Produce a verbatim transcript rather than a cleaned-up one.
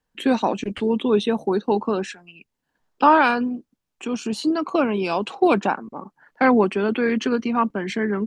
最好去多做一些回头客的生意。当然就是新的客人也要拓展嘛，但是我觉得对于这个地方本身人